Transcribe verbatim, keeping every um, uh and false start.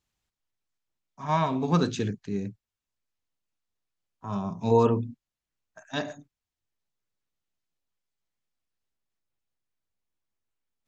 हाँ बहुत अच्छी लगती है। हाँ और ए-